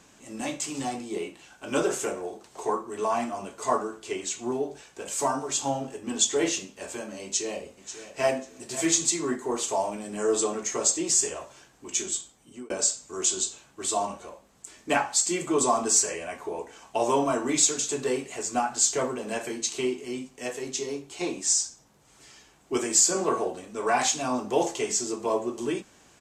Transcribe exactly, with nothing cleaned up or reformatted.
In nineteen ninety-eight, another federal court relying on the Carter case ruled that Farmers Home Administration, F M H A, had a deficiency recourse following an Arizona trustee sale, which was U S versus Rezonico. Now, Steve goes on to say, and I quote, "Although my research to date has not discovered an F H A case with a similar holding, the rationale in both cases above would lead